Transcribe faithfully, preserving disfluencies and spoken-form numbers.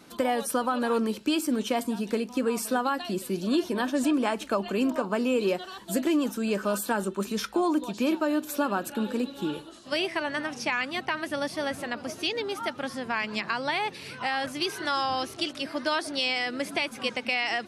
Повторяют слова народных песен участники коллектива из Словакии. Среди них и наша землячка, украинка Валерия. За границу уехала сразу после школы, теперь поет в словацком коллективе. Виїхала на навчання, там залишилася на постійне місце проживання, але, звісно, оскільки художнє, мистецьке таке